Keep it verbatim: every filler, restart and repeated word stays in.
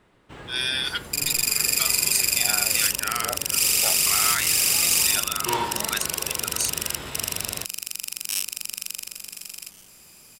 É, recomendo, caso você queira viajar pra praia, conhecer ela mais movimentação.